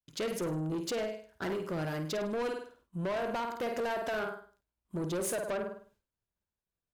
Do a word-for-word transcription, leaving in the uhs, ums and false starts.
जमनीचे आनी घरांचे मोल मळबाक तेंकला आतां. म्हजें सपन